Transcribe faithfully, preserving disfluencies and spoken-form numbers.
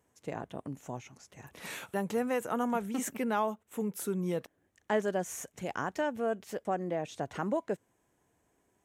Theater und Forschungstheater. Dann klären wir jetzt auch noch mal, wie es genau funktioniert. Also das Theater wird von der Stadt Hamburg